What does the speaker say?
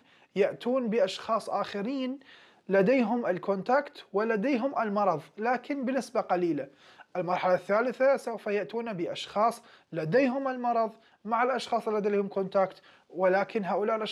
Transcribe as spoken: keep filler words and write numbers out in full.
يأتون بأشخاص آخرين لديهم الكونتاكت ولديهم المرض لكن بنسبة قليلة. المرحلة الثالثة سوف يأتون بأشخاص لديهم المرض مع الأشخاص الذين لديهم كونتاكت، ولكن هؤلاء